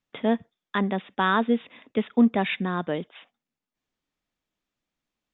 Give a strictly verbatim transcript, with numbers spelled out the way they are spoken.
an der Basis des Unterschnabels.